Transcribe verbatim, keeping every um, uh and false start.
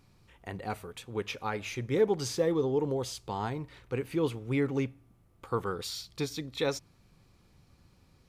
and effort, which I should be able to say with a little more spine, but it feels weirdly perverse to suggest